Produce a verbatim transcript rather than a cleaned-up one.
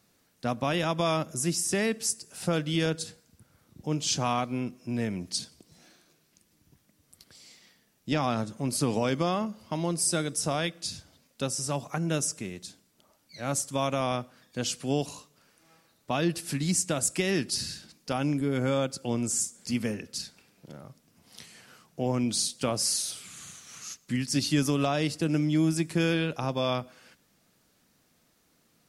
dabei aber sich selbst verliert und Schaden nimmt. Ja, unsere Räuber haben uns ja gezeigt, dass es auch anders geht. Erst war da der Spruch, bald fließt das Geld, dann gehört uns die Welt. Ja. Und das spielt sich hier so leicht in einem Musical, aber